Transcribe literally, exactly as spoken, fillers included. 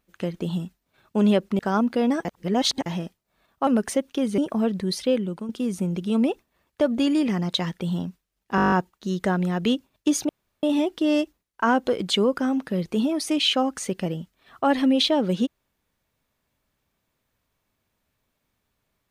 کرتے ہیں۔ انہیں اپنے کام کرنا اگلا شاہ ہے اور مقصد کے ذریعے اور دوسرے لوگوں کی زندگیوں میں تبدیلی لانا چاہتے ہیں۔ آپ کی کامیابی اس میں ہے کہ آپ جو کام کرتے ہیں اسے شوق سے کریں اور ہمیشہ وہی